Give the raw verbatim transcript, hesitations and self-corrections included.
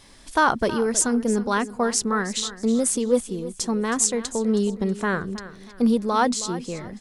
Thought but you were sunk in the Black Horse Marsh, and Missy with you, till master told me you'd been found, and he'd lodged you here.